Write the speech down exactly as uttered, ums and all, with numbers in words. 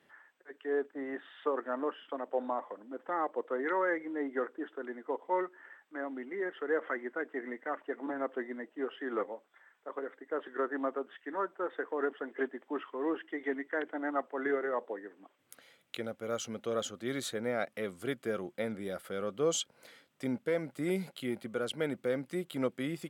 και τις οργανώσεις των απομάχων. Μετά από το Ηρώ έγινε η γιορτή στο Ελληνικό Χολ με ομιλίες, ωραία φαγητά και γλυκά φτιαγμένα από το Γυναικείο Σύλλογο. Τα χορευτικά συγκροτήματα της κοινότητας εχόρεψαν κριτικούς χορούς και γενικά ήταν ένα πολύ ωραίο απόγευμα. Και να περάσουμε τώρα, Σωτήρη, σε νέα ευρύτερου ενδιαφέροντος. Την Πέμπτη και την περασμένη Πέμπτη κοινοποιήθηκε